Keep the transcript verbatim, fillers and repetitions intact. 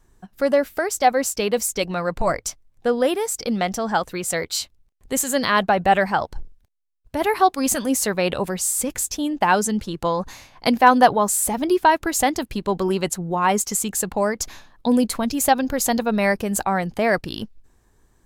for their first ever State of Stigma report, the latest in mental health research. This is an ad by BetterHelp. BetterHelp recently surveyed over sixteen thousand people and found that while seventy-five percent of people believe it's wise to seek support, only twenty-seven percent of Americans are in therapy.